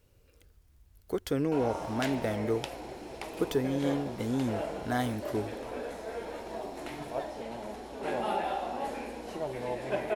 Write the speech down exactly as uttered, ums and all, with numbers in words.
Cotonou wɔ ɔman Dando. Cotonou yɛ Benin n'ahenkuro.